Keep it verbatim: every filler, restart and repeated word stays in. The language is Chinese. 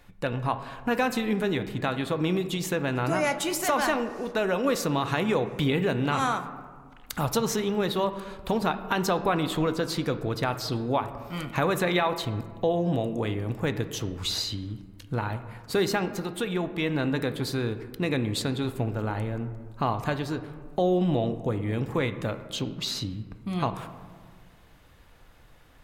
灯哈。那刚刚其实运芬有提到，就是说明明 G 七 啊，对啊 ，G 七 照相的人为什么还有别人呢？嗯啊，这个是因为说，通常按照惯例，除了这七个国家之外，嗯，还会再邀请欧盟委员会的主席来。所以像这个最右边的那个，就是那个女生，就是冯德莱恩，好、哦，她就是欧盟委员会的主席，好、嗯。